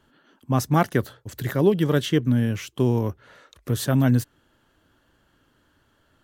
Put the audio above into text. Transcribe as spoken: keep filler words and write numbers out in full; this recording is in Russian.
масс-маркет в трихологии врачебной, что профессиональный